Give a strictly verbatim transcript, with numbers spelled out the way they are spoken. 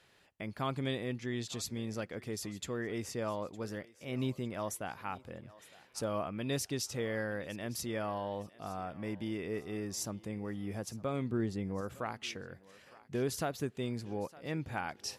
And concomitant injuries just means like, okay, so you tore your A C L. Was there anything else that happened? So a meniscus tear, an M C L, uh, maybe it is something where you had some bone bruising or a fracture. Those types of things will impact